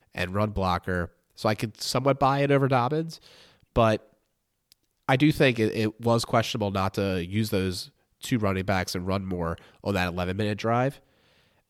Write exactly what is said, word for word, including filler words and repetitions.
and run blocker. So I could somewhat buy it over Dobbins, but I do think it, it was questionable not to use those two running backs and run more on that eleven-minute drive.